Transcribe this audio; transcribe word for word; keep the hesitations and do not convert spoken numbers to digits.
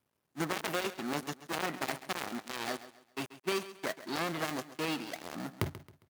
The renovation was described by some as a spaceship landed on the stadium.